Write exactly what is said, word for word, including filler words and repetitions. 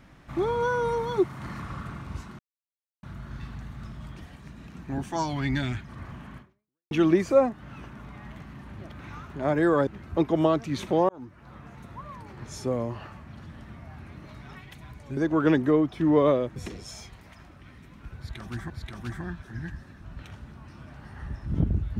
Woo! We're following uh, Ranger Lisa out here at Uncle Monty's farm. So I think we're gonna go to uh, this is Discovery Farm. Discovery Farm right here.